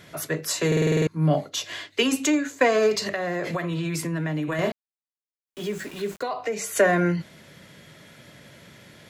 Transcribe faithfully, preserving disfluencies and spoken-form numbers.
That's a bit too much. These do fade uh, when you're using them anyway. You've, you've got this um,